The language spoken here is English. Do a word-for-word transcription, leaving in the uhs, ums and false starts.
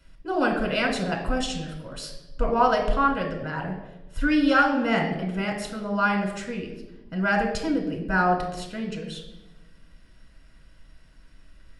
No one could answer that question, of course, but while they pondered the matter, three young men advanced from the line of trees and rather timidly bowed to the strangers.